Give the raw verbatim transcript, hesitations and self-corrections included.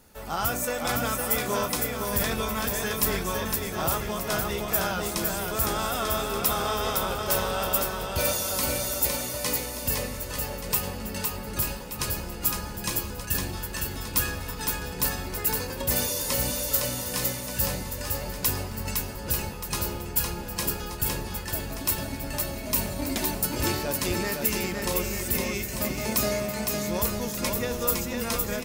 Hace mena figo, θέλω να ξεφύγω από τα δικά σου σφάλματα. Είχα την εντύπωση, σ' όρκους μου είχε δώσει να κρατήσω